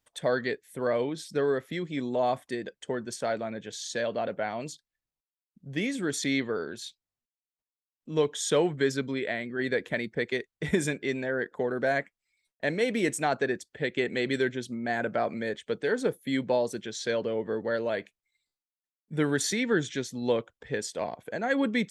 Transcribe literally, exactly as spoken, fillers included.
target throws. There were a few he lofted toward the sideline that just sailed out of bounds. These receivers look so visibly angry that Kenny Pickett isn't in there at quarterback. And maybe it's not that it's Pickett. Maybe they're just mad about Mitch. But there's a few balls that just sailed over where, like, the receivers just look pissed off. And I would be